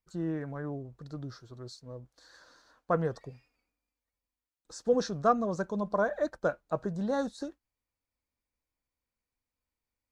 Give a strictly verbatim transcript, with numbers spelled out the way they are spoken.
и мою предыдущую, соответственно, пометку. С помощью данного законопроекта определяются